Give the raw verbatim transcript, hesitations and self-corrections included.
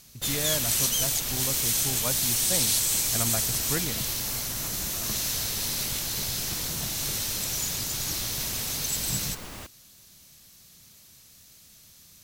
Yeah, and I thought, that's cool, okay, cool, what do you think? And I'm like, it's brilliant.